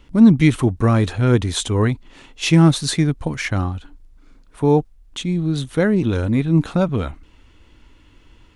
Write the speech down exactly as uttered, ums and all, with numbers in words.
When the beautiful bride heard his story, she asked to see the potsherd, for she was very learned and clever.